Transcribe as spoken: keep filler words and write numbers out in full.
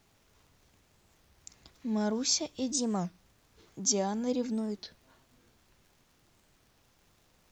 маруся и дима диана ревнует